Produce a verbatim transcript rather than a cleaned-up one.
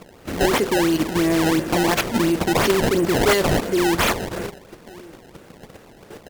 basically, you know, I'm asking you to think and develop these